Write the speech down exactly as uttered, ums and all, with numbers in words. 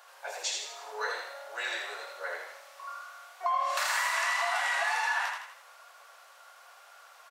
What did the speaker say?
I think she's great, really, really great.